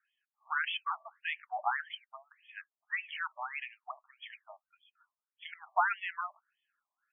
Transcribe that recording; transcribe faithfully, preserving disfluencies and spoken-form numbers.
fresh, unmistakable icy bursts that raise your brain and opens your focus. Super Plasma